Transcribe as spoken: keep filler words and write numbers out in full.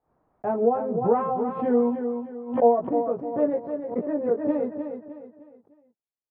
and one brown shoe or a piece of spinach in your teeth,